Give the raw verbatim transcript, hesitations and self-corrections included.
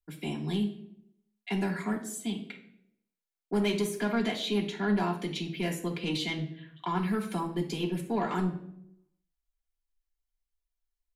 her family, and their hearts sank when they discovered that she had turned off the G P S location on her phone the day before on